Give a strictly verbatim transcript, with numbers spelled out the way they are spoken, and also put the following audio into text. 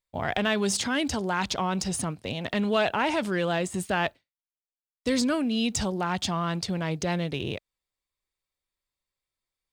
more. And I was trying to latch on to something. And what I have realized is that there's no need to latch on to an identity.